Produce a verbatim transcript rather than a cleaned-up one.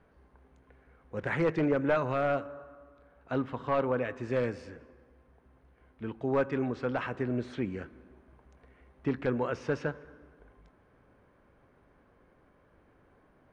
وتحية يملأها الفخار والاعتزاز للقوات المسلحة المصرية، تلك المؤسسة